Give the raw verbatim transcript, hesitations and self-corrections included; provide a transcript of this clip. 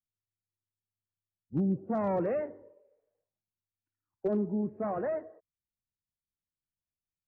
گوساله، اون گوساله